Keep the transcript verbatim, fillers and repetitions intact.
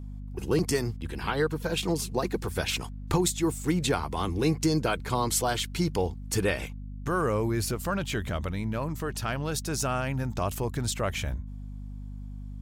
With LinkedIn, you can hire professionals like a professional. Post your free job on linkedin.com slash people today. Burrow is a furniture company known for timeless design and thoughtful construction.